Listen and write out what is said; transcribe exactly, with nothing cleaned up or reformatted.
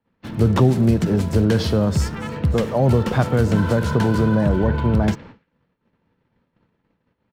The goat meat is delicious. The, all the peppers and vegetables in there working nice.